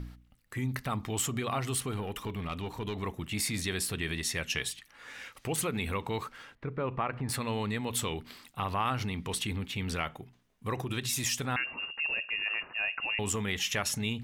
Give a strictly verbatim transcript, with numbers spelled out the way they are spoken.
King tam pôsobil až do svojho odchodu na dôchodok v roku devätnásťstodeväťdesiatšesť. V posledných rokoch trpel Parkinsonovou nemocou a vážnym postihnutím zraku. V roku dvetisícštrnásť zomrieť šťastný